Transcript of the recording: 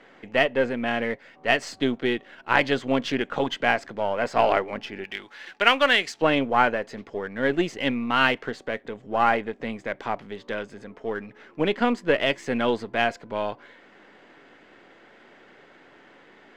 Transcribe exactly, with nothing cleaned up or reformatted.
That doesn't matter. That's stupid. I just want you to coach basketball. That's all I want you to do. But I'm going to explain why that's important, or at least in my perspective, why the things that Popovich does is important. When it comes to the X and O's of basketball,